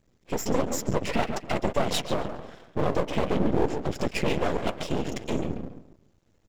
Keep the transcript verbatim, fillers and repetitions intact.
His legs were trapped at the dashboard, while the cabin roof of the trailer were caved in.